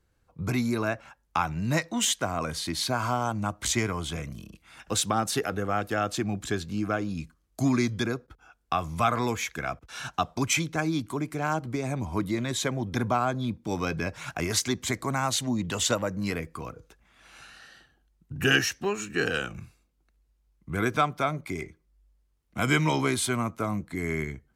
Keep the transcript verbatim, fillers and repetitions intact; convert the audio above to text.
brýle a neustále si sahá na přirození. Osmáci a deváťáci mu přezdívají kulidrb a varloškrab a počítají, kolikrát během hodiny se mu drbání povede a jestli překoná svůj dosavadní rekord. Jdeš pozdě. Byly tam tanky. Nevymlouvej se na tanky.